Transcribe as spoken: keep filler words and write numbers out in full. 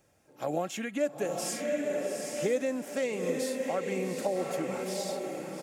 I want you to get this. Hidden things are being told to us.